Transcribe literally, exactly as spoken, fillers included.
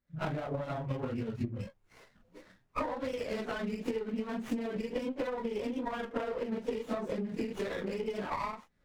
I got one, I don't know where the other two went. Colby is on YouTube and he wants to know, do you think there will be any more pro invitationals in the future? Maybe an off